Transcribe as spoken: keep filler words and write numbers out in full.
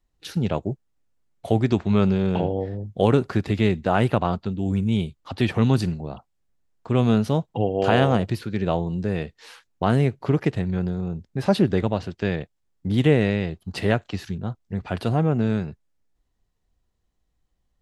춘이라고? 거기도 보면은 어, 어르 그 되게 나이가 많았던 노인이 갑자기 젊어지는 거야. 그러면서 다양한 어, 에피소드들이 나오는데 만약에 그렇게 되면은 근데 사실 내가 봤을 때 미래에 좀 제약 기술이나 이런 게 발전하면은